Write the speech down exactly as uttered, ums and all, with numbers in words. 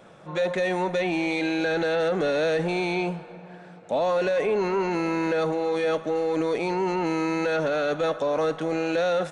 ربك يبين لنا ما هي قال إنه يقول إنها بقرة لا